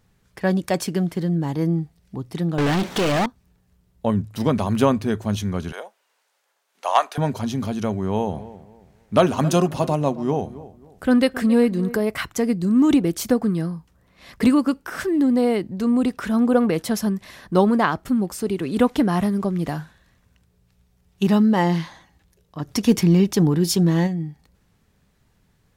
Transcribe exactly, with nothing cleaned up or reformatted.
그러니까 지금 들은 말은 못 들은 걸로 할게요. 아니, 누가 남자한테 관심 가지래요? 나한테만 관심 가지라고요. 날 남자로 봐달라고요. 그런데 그녀의 눈가에 갑자기 눈물이 맺히더군요. 그리고 그 큰 눈에 눈물이 그렁그렁 맺혀선 너무나 아픈 목소리로 이렇게 말하는 겁니다. 이런 말 어떻게 들릴지 모르지만